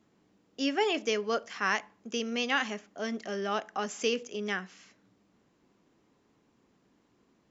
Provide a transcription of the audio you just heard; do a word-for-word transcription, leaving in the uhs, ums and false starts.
even if they worked hard they may not have earned a lot or saved enough